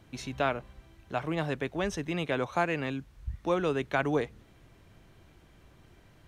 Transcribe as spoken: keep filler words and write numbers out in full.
visitar las ruinas de Pecuén se tiene que alojar en el pueblo de Carué.